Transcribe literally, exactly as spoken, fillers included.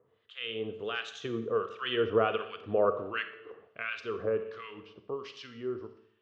Canes, the last two or three years rather, with Mark Richt as their head coach. The first two years were